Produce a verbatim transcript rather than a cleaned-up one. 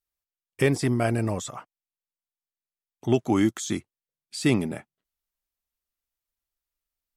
Ensimmäinen osa. Luku yksi. Signe.